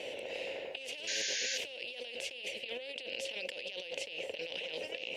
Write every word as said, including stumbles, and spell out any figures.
Is healthy. I've got yellow teeth. If your rodents haven't got yellow teeth, they're not healthy.